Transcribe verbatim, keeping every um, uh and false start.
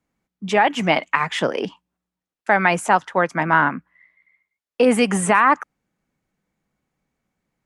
judgment, actually, from myself towards my mom is exactly